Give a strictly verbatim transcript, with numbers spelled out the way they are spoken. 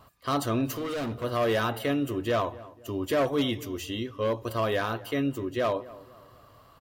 他曾出任葡萄牙天主教主教会议主席和葡萄牙天主教